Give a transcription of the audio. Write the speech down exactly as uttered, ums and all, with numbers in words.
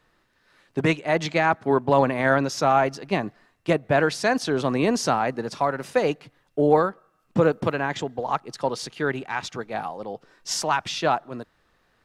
The big edge gap where we're blowing air on the sides, again, get better sensors on the inside that it's harder to fake, or put, a, put an actual block. It's called a security astragal. It'll slap shut when the